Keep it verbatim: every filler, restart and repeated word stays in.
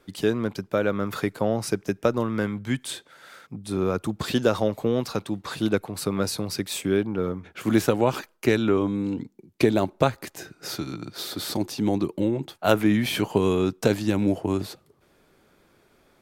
week-end, mais peut-être pas à la même fréquence et peut-être pas dans le même but. De, à tout prix de la rencontre, à tout prix de la consommation sexuelle. Je voulais savoir quel, euh, quel impact ce, ce sentiment de honte avait eu sur euh, ta vie amoureuse.